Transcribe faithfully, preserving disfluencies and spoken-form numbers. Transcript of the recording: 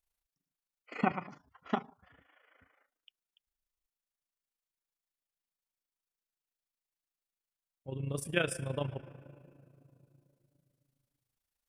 Oğlum nasıl gelsin adam?